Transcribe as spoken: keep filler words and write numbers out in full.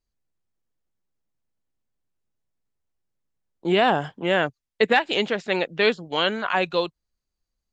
Yeah, yeah. It's actually interesting. There's one I go